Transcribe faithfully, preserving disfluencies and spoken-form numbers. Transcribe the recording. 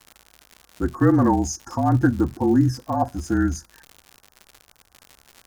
The criminals taunted the police officers